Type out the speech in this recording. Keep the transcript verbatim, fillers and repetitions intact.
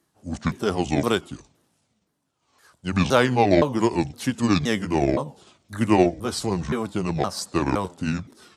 Určitě ho zovretě. Mě by zajímalo, kdo cituje někdo, kdo ve svém životě nemá stereotyp,